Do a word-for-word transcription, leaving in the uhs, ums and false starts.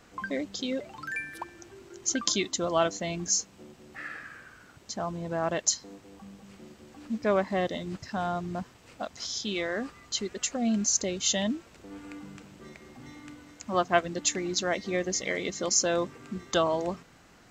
Very cute. I say cute to a lot of things. Tell me about it. Go ahead and come up here to the train station. I love having the trees right here. This area feels so dull.